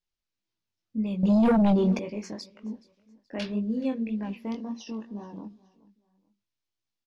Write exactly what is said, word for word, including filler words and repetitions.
Nenio min interesas plu, kaj neniam mi malfermas ĵurnalon.